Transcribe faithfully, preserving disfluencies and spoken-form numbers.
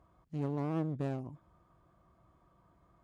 The alarm bell.